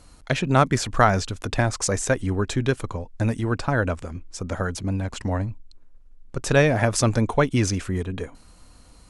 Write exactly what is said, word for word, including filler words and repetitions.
I should not be surprised if the tasks I set you were too difficult and that you were tired of them, said the herdsman next morning. But today I have something quite easy for you to do.